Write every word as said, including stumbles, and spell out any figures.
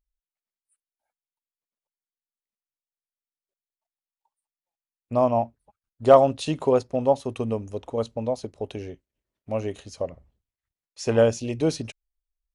Non, non. Garantie correspondance autonome. Votre correspondance est protégée. Moi, j'ai écrit ça là. C'est la- c'est les deux, c'est